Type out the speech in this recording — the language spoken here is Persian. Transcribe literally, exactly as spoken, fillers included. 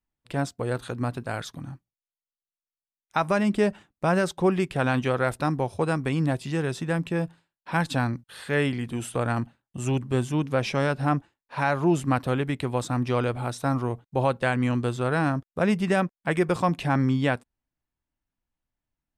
پادکست باید خدمت درس کنم. اول اینکه بعد از کلی کلنجار رفتم با خودم به این نتیجه رسیدم که هرچند خیلی دوست دارم زود به زود و شاید هم هر روز مطالبی که واسم جالب هستن رو باهات در میون بذارم، ولی دیدم اگه بخوام کمیت